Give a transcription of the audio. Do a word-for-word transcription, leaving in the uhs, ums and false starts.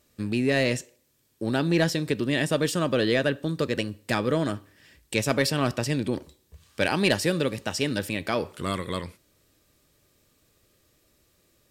envidia es una admiración que tú tienes a esa persona, pero llega a tal punto que te encabrona que esa persona lo está haciendo y tú no. Pero es admiración de lo que está haciendo, al fin y al cabo. Claro, claro.